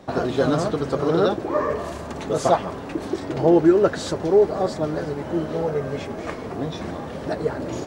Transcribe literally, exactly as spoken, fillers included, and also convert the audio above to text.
الناس تكتب السبورود ده بالصح. وهو بيقول لك السبورود اصلا لازم يكون لون المشمش. ماشي. لا يعني